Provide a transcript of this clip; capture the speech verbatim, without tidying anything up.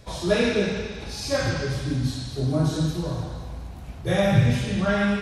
Slay the separatist peace for once and for all. Bad history reigns.